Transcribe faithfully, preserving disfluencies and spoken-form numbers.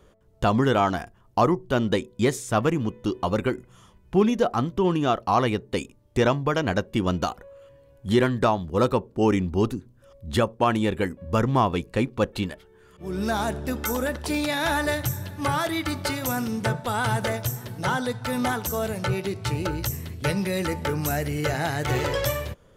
தமிழரான அருட்தந்தை எஸ் சபரிமுத்து அவர்கள் புனித அந்தோணியார் ஆலயத்தை திறம்பட நடத்தி வந்தார். இரண்டாம் உலகப் போரின் போது ஜப்பானியர்கள் பர்மாவை கைப்பற்றினர். உள்நாட்டு புரட்சியால மாறிடுச்சு வந்த பாதை, நாளுக்கு நாள் குறைஞ்சிடுச்சு எங்களுக்கு மரியாதை.